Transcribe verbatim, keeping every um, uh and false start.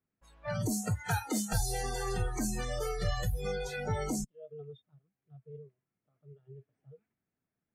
నమస్కారం, నా పేరు తాతం రాజేంద్ర ప్రసాద్.